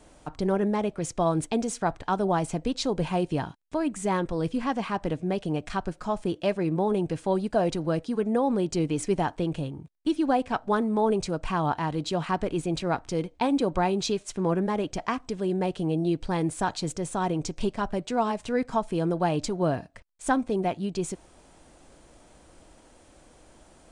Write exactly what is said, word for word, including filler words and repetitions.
an automatic response and disrupt otherwise habitual behavior. For example, if you have a habit of making a cup of coffee every morning before you go to work, you would normally do this without thinking. If you wake up one morning to a power outage, your habit is interrupted and your brain shifts from automatic to actively making a new plan, such as deciding to pick up a drive-through coffee on the way to work, something that you disagree